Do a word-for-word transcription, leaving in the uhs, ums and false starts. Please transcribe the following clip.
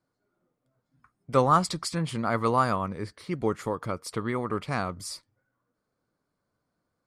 The last extension I rely on is keyboard shortcuts to reorder tabs.